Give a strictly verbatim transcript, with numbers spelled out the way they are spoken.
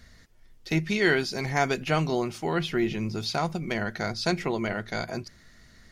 Tapirs inhabit jungle and forest regions of South America, Central America, and